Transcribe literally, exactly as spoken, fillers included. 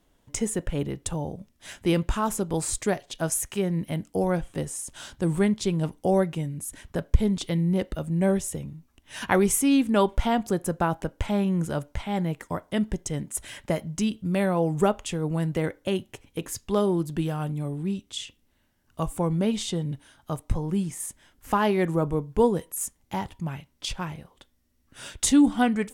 anticipated toll, the impossible stretch of skin and orifice, the wrenching of organs, the pinch and nip of nursing. I received no pamphlets about the pangs of panic or impotence, that deep marrow rupture when their ache explodes beyond your reach. A formation of police fired rubber bullets at my child. Two hundred